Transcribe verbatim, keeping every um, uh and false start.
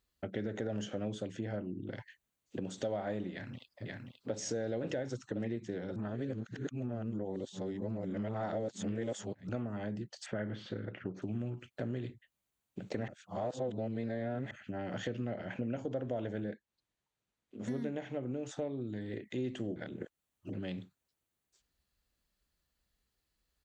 كده كده مش هنوصل فيها ل- لمستوى عالي يعني يعني بس لو انت عايزه تكملي ت- معاملة الرسوم ولا الصيبة ولا ملعقة أو تسمي الأسود جامعة عادي بتدفعي بس الرسوم وتكملي. لكن احنا في عصر ضمينا يعني احنا آخرنا احنا بناخد أربع ليفلات. المفروض امم. إن احنا بنوصل ل إيه تو الروماني.